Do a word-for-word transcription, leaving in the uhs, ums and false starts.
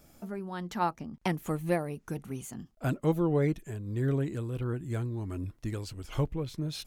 Everyone talking, and for very good reason. An overweight and nearly illiterate young woman deals with hopelessness